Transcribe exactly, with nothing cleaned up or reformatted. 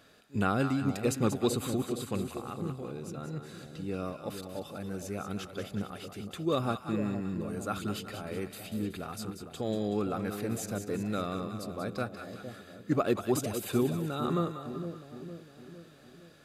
Naheliegend erstmal große Fotos von Warenhäusern, die ja oft auch eine sehr ansprechende Architektur hatten, neue Sachlichkeit, viel Glas und Beton, lange Fensterbänder und so weiter. Überall groß der Firmenname.